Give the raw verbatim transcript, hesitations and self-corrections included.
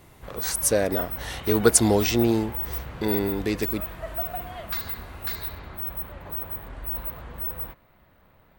scéna. Je vůbec možný mm, být takový